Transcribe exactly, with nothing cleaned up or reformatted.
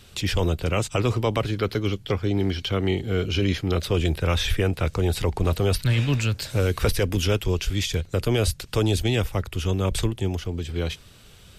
ciszone teraz, ale to chyba bardziej dlatego, że trochę innymi rzeczami żyliśmy na co dzień. Teraz święta, koniec roku. Natomiast no i budżet. Kwestia budżetu oczywiście. Natomiast to nie zmienia faktu, że one absolutnie muszą być wyjaśnione.